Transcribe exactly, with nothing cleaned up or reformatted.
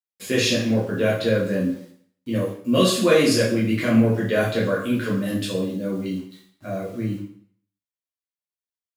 efficient, more productive. And, you know, most ways that we become more productive are incremental. You know, we, uh, we